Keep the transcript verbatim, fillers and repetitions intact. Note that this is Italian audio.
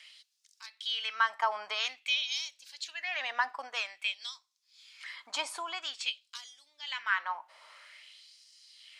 A chi le manca un dente? Eh, ti faccio vedere, mi manca un dente, no? Gesù le dice, allunga la mano.